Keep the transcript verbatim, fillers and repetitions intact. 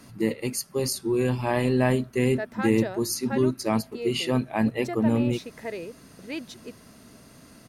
The expressway highlighted the possible transportation and economic